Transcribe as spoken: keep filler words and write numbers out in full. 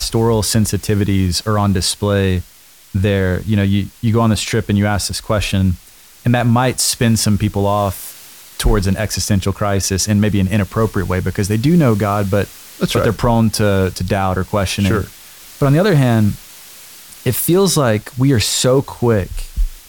pastoral sensitivities are on display there. You know, you, you go on this trip and you ask this question, and that might spin some people off towards an existential crisis in maybe an inappropriate way, because they do know God, but, That's but right. they're prone to, to doubt or questioning. Sure. But on the other hand, it feels like we are so quick